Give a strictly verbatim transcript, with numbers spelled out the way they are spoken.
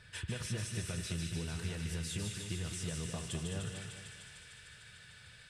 Merci à Stéphane Thierry pour la réalisation et merci à nos partenaires.